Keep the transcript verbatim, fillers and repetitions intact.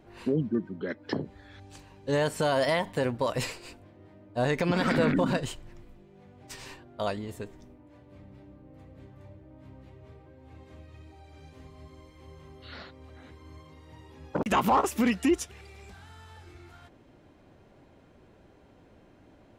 What did you get? Jag sa Äterboy. Ja, hur kan man äta en boy? Ja, oh, Jesus. Det var på riktigt!